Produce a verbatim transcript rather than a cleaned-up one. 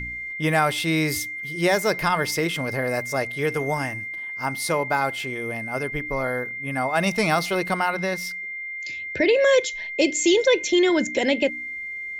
You know, she's he has a conversation with her that's like, you're the one. I'm so about you. And other people are, you know, anything else really come out of this? Pretty much. It seems like Tina was going to get